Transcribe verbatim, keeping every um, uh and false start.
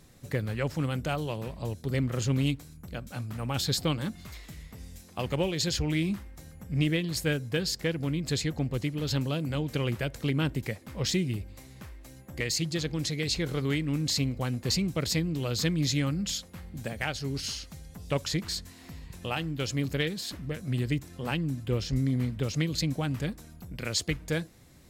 que en allò fonamental el, el podem resumir amb no massa estona. El que vol és assolir nivells de descarbonització compatibles amb la neutralitat climàtica, o sigui, que Sitges aconsegueixi reduir en un cinquanta-cinc per cent les emissions de gasos tòxics l'any dos mil tres, millor dit, l'any dos mil cinquanta, respecte